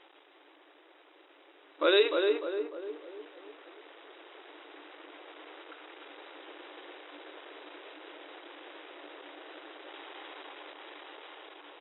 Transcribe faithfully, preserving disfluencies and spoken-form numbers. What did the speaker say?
Olha isso, olha isso, olha isso. Olha isso.